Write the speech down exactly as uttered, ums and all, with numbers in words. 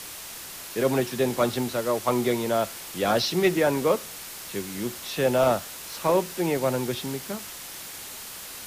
여러분의 주된 관심사가 환경이나 야심에 대한 것, 즉 육체나 사업 등에 관한 것입니까?